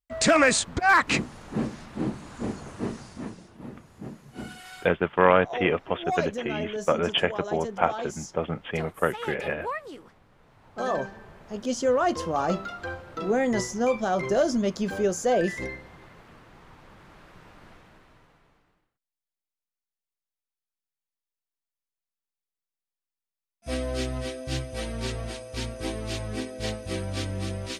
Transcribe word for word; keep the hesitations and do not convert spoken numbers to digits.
Tullus, back! There's a variety oh, of possibilities, but the checkerboard pattern doesn't seem appropriate here. Oh, I guess you're right, Twy. Wearing a snowplow does make you feel safe.